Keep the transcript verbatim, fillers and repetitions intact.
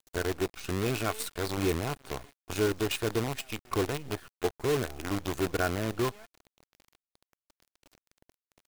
Starego Przymierza wskazuje na to, że do świadomości kolejnych pokoleń ludu wybranego